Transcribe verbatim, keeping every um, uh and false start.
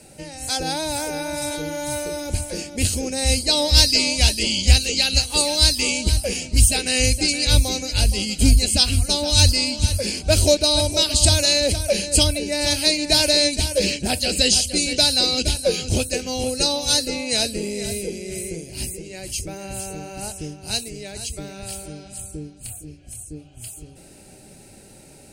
عرب میخونه یا علی علی یل یل علی میزنه بی امان علی توی صحرا علی به خدا محشره ثانیه حیدره نجزش بی بلاد خود مولا علی علی علی اکبر علی اکبر